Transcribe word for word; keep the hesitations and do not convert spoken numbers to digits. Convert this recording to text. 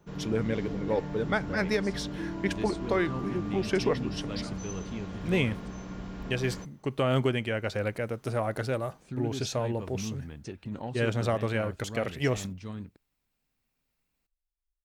Se oli ihan mielenkiintoinen kauppa. Ja mä, mä en tiedä, miksi, miksi toi Plussi ei suostunut sellaiseen. Niin. Ja siis kun toi on kuitenkin aika selkeä, että se aika siellä Bluesissa on lopussa. Niin. Ja jos ne saa tosiaan ykköskärki, jos